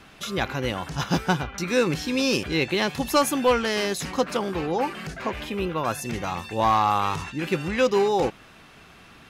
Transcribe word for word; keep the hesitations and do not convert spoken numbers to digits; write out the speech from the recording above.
훨씬 약하네요. 지금 힘이 예 그냥 톱사슴벌레 수컷 정도 턱 힘인 것 같습니다. 와 이렇게 물려도